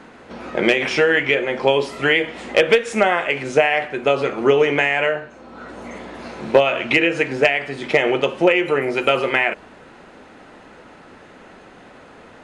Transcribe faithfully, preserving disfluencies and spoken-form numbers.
And make sure you're getting it close to three. If it's not exact, it doesn't really matter. But get as exact as you can. With the flavorings, it doesn't matter.